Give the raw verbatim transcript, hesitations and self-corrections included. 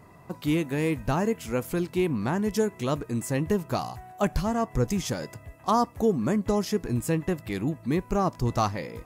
किए गए direct referral के मैनेजर क्लब इंसेंटिव का अठारह प्रतिशत आपको मेंटोरशिप इंसेंटिव के रूप में प्राप्त होता है।